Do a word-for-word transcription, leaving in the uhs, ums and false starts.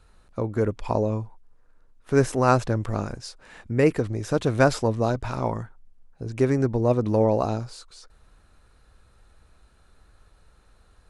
O good Apollo, for this last emprise, make of me such a vessel of thy power, as giving the beloved laurel asks.